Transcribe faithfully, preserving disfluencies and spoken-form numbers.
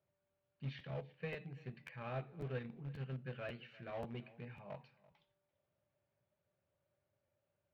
Die Staubfäden sind kahl oder im unteren Bereich flaumig behaart.